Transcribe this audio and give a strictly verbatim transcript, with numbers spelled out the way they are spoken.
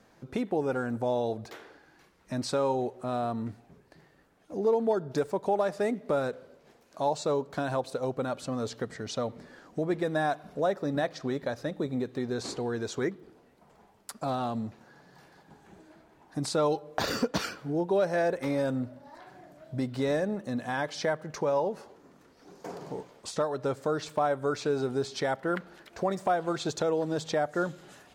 people that are involved. And so um, a little more difficult, I think, but also kind of helps to open up some of those scriptures. So we'll begin that likely next week. I think we can get through this story this week. Um, and so we'll go ahead and begin in Acts chapter twelve. We'll start with the first five verses of this chapter. twenty-five verses total in this chapter.